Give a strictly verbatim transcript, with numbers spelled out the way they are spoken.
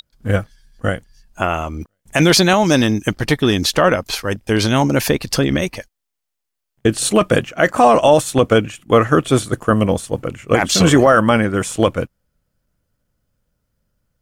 Yeah, right. Um, and there's an element, in particularly in startups, right? There's an element of fake it till you make it. It's slippage. I call it all slippage. What hurts is the criminal slippage. Like, as soon as you wire money, there's slippage.